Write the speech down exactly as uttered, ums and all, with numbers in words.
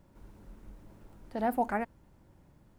จะได้โฟกัส